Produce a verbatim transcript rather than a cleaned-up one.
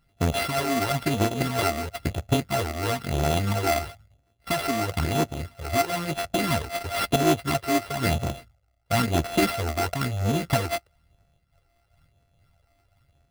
If you want to let me know that the people want me to know. This is what maybe a real experience that stays with you forever. And the people that we need to